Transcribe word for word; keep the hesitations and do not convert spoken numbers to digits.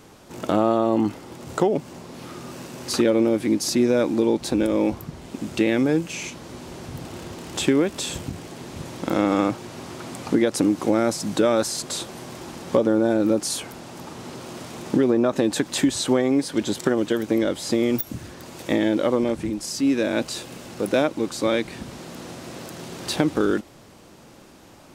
Um, cool. See, I don't know if you can see that, little to no damage to it. Uh, we got some glass dust. Other than that, that's really nothing. It took two swings, which is pretty much everything I've seen. And I don't know if you can see that, but that looks like tempered.